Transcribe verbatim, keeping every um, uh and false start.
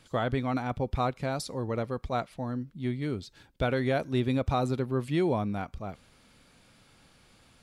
subscribing on Apple Podcasts or whatever platform you use. Better yet, leaving a positive review on that platform.